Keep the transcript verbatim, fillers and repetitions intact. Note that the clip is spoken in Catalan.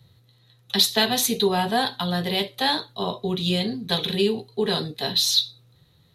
Estava situada a la dreta o orient del riu Orontes.